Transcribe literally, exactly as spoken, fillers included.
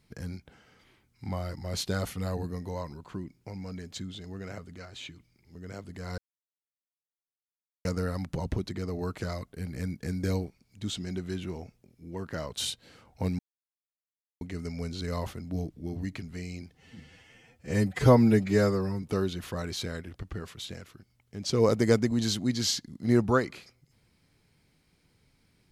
And my my staff and I, we're going to go out and recruit on Monday and Tuesday, and we're going to have the guys shoot. We're going to have the guys together. I'm, I'll put together a workout, and, and, and they'll do some individual workouts on. We'll give them Wednesday off, and we'll we'll reconvene and come together on Thursday, Friday, Saturday to prepare for Stanford. And so I think I think we just we just need a break.